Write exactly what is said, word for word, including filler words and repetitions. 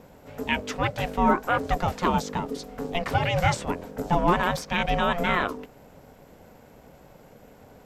and twenty-four optical telescopes, including this one, the one I'm standing on now.